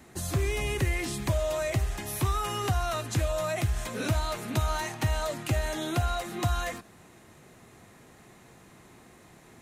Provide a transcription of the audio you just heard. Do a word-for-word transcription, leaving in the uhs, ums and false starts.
Swedish boy, full of joy, love my elk and love my